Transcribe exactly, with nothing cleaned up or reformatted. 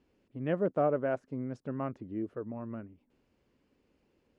He never thought of asking Mister Montague for more money.